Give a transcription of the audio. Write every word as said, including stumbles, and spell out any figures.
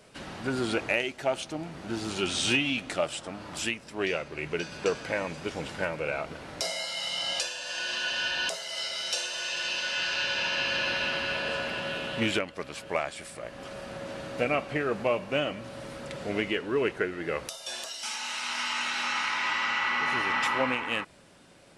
This is an A custom. This is a Z custom. Z three, I believe, but it, they're pound. This one's pounded out. Use them for the splash effect. Then up here above them, when we get really crazy, we go. This is a twenty inch.